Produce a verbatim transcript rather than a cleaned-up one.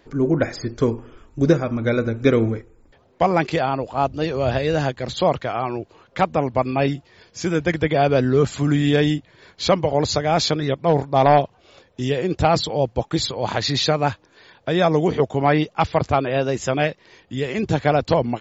lagu dhaxsito gudaha magaalada Garowe. ballankii aanu qaadnay oo hay'adaha garsoorka aanu ka dalbanay sida degdeg ah baa loo fuliyay shan boqol sagaashan iyo dhowr dhalo iyo intaas oo bokis oo xashiishada ayaa lagu xukumay afartan eedaysane iyo inta kale to